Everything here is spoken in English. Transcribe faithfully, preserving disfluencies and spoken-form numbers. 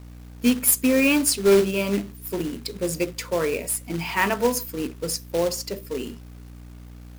The experienced Rhodian fleet was victorious, and Hannibal's fleet was forced to flee.